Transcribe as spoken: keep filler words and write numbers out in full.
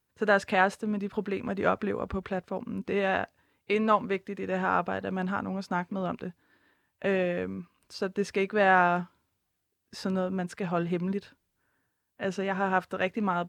til deres kæreste med de problemer, de oplever på platformen. Det er enormt vigtigt i det her arbejde, at man har nogen at snakke med om det. Øh, så det skal ikke være sådan noget, man skal holde hemmeligt. Altså, jeg har haft rigtig meget